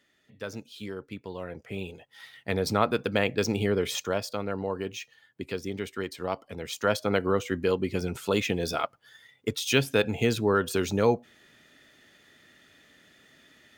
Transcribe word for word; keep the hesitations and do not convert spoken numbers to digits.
doesn't hear people are in pain. And it's not that the bank doesn't hear they're stressed on their mortgage because the interest rates are up, and they're stressed on their grocery bill because inflation is up. It's just that, in his words, there's no